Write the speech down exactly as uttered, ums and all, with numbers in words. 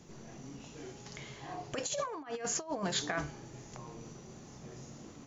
почему мое солнышко?